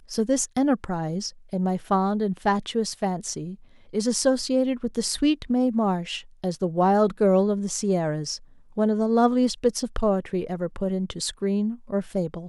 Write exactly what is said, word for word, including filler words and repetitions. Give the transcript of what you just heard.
So this enterprise, in my fond and fatuous fancy, is associated with the sweet Mae Marsh as the wild girl of the Sierras, one of the loveliest bits of poetry ever put into screen or fable.